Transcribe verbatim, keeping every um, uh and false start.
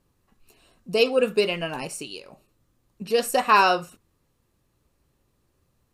they would have been in an I C U just to have